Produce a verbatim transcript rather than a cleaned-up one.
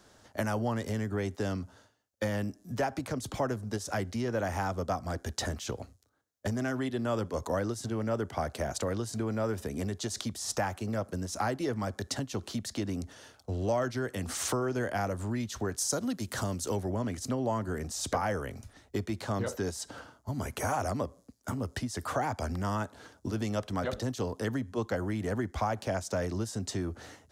and I want to integrate them. And that becomes part of this idea that I have about my potential. And then I read another book, or I listen to another podcast, or I listen to another thing, and it just keeps stacking up. And this idea of my potential keeps getting larger and further out of reach, where it suddenly becomes overwhelming. It's no longer inspiring. It becomes yep. this, oh my God, I'm a I'm a piece of crap. I'm not living up to my yep. potential. Every book I read, every podcast I listen to,